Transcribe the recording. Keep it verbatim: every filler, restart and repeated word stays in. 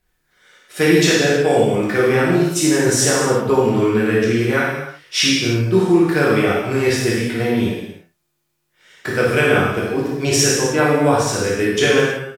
Ferice de omul căruia nu-i ține în seamă Domnul nelegiuirea și în duhul căruia nu este viclenie. Câtă vreme am tăcut, mi se topeau oasele de gemete